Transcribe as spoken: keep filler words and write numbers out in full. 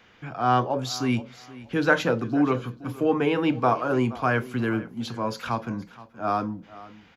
Um, obviously, he was actually at the Bulldogs before Manly, but only played through their New South Wales Cup and um,